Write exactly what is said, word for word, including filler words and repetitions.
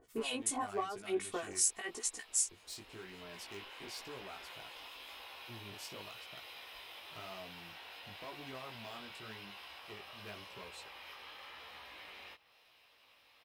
We aim to have laws made for us at a distance. The security landscape is still LastPass. Mm-hmm. It's still LastPass. Um, but we are monitoring it, them closely.